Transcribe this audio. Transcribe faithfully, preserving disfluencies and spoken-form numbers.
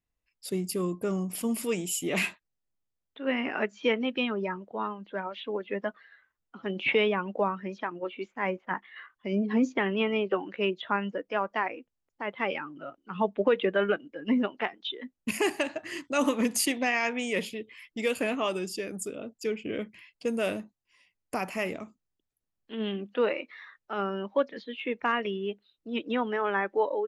所以就更丰富一些。对，而且那边有阳光，主要是我觉得很缺阳光，很想过去晒一晒，很很想念那种可以穿着吊带晒太阳的，然后不会觉得冷的那种感觉。那我们去迈阿密也是一个很好的选择，就是真的大太阳。嗯，对，嗯、或者是去巴黎，你你有没有来过欧